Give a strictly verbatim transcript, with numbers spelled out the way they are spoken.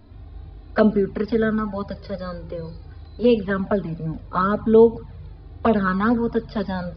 Computer चलाना बहुत अच्छा जानते हो, ये एग्जाम्पल दे रही हूँ। आप लोग पढ़ाना बहुत अच्छा जानते